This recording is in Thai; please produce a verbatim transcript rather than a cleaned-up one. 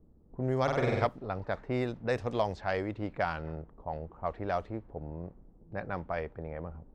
คุณวิวัฒน์เป็นไงครับหลังจากที่ได้ทดลองใช้วิธีการของคราวที่แล้วที่ผมแนะนำไปเป็นยังไงบ้างครับ